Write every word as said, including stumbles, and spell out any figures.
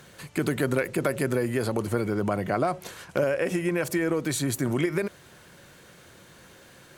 και, το κέντρα, και τα κέντρα υγείας από ό,τι φαίνεται δεν πάνε καλά. Ε, έχει γίνει αυτή η ερώτηση στην Βουλή. Δεν